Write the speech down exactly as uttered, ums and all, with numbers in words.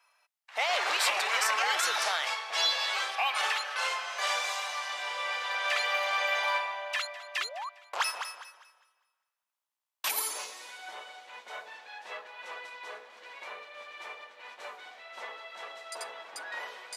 Hey, we should do this again sometime. On it.